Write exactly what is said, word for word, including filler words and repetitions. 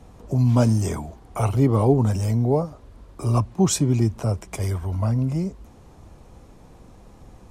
Un manlleu arriba a una llengua, la possibilitat que hi romangui